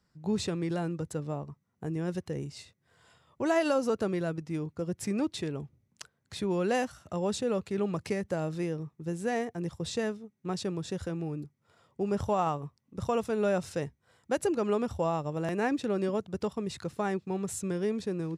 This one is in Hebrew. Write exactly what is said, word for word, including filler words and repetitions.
גוש המילן בצוואר. אני אוהב את האיש. אולי לא זאת המילה בדיוק, הרצינות שלו. כשהוא הולך, הראש שלו כאילו מכה את האוויר, וזה, אני חושב, מה שמושך אמון. הוא מכוער, בכל אופן לא יפה. בעצם גם לא מכוער, אבל העיניים שלו נראות בתוך המשקפיים כמו מסמרים